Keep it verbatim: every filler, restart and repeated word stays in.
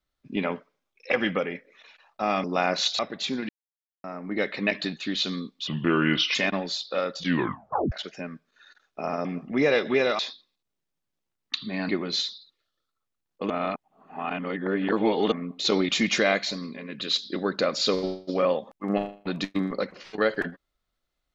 you know, everybody. Um, last opportunity, um, we got connected through some some various channels uh, to do with him. Um, we had a we had a man. It was uh, I know a year old, so we two tracks, and and it just it worked out so well. We wanted to do like a full record.